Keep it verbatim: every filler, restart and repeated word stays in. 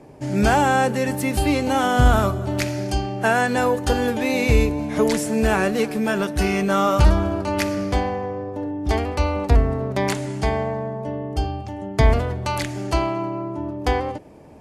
ما درتي فينا انا وقلبي حوسنا عليك ما لقينا.